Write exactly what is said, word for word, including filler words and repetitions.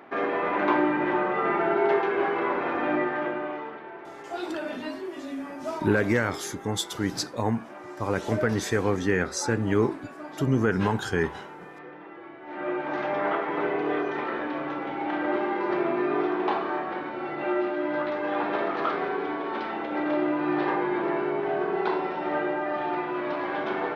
La gare fut construite en par la compagnie ferroviaire Sanyo, tout nouvellement créée.